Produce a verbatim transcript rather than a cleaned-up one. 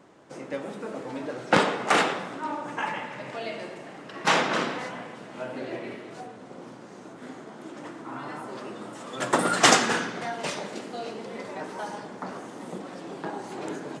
Si te gusta, lo comentas así. No. ¿Cuál le gusta?